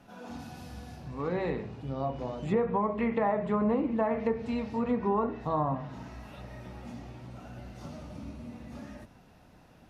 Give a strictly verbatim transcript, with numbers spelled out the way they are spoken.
वे क्या बात, ये बोटी टाइप जो नहीं लाइट लगती है पूरी गोल। हाँ